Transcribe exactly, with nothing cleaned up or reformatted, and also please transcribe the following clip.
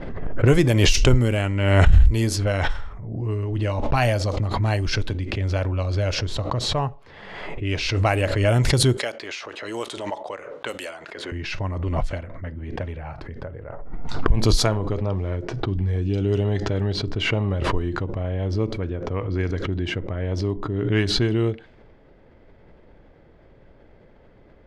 Röviden és tömören nézve, ugye a pályázatnak május ötödikén zárul le az első szakasza, és várják a jelentkezőket, és hogyha jól tudom, akkor több jelentkező is van a Dunafer megvételire, átvételére. Pontos számokat nem lehet tudni egyelőre még természetesen, mert folyik a pályázat, vagy hát az érdeklődés a pályázók részéről.